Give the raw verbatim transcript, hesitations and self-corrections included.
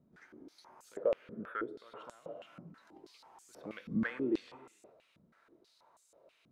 So I got the first brush now. It's mainly